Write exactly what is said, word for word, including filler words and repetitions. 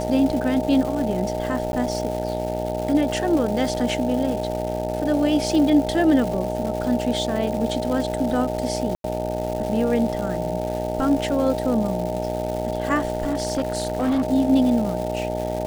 Deigned to grant me an audience at half past six, and I trembled lest I should be late, for the way seemed interminable through a countryside which it was too dark to see. But we were in time, punctual to a moment. At half past six on an evening in March,